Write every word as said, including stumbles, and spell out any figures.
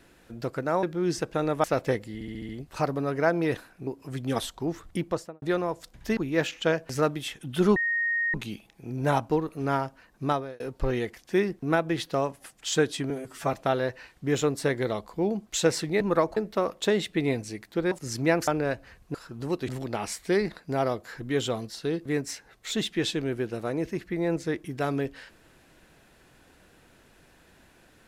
Dokonały były zaplanowane strategii w harmonogramie wniosków i postanowiono w tym jeszcze zrobić drugi nabór na małe projekty. Ma być to w trzecim kwartale bieżącego roku. W przesuniętym roku to część pieniędzy, które zmian na dwa tysiące dwunasty na rok bieżący, więc przyspieszymy wydawanie tych pieniędzy i damy